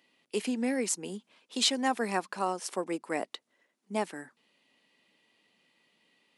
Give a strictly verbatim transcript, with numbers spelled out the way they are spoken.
If he marries me, he shall never have cause for regret. Never.